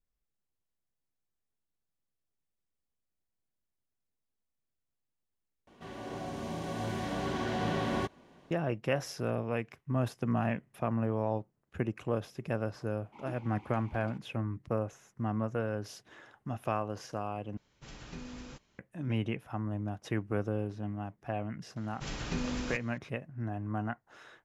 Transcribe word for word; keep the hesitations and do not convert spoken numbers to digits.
Yeah, I guess so. Like most of my family were all pretty close together. So I had my grandparents from both my mother's, my father's side, and immediate family, my two brothers and my parents, and that was pretty much it. And then when I,